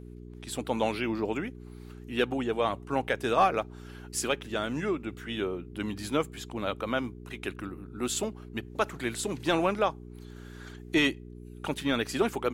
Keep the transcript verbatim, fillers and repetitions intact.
qui sont en danger aujourd'hui. Il y a beau y avoir un plan cathédrale, c'est vrai qu'il y a un mieux depuis euh, deux mille dix-neuf, puisqu'on a quand même pris quelques leçons, mais pas toutes les leçons, bien loin de là. Et quand il y a un accident, il faut quand même